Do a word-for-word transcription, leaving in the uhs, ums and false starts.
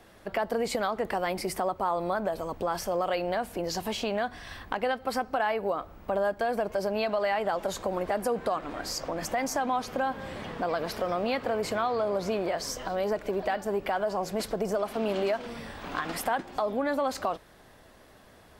El mercat tradicional que cada any s'instal·la a Palma, des de la plaça de la Reina fins a sa Feixina, ha quedat passat per aigua, per dates d'artesania balear i d'altres comunitats autònomes. Una extensa mostra de la gastronomia tradicional de les illes, a més d'activitats dedicades als més petits de la família, han estat algunes de les coses.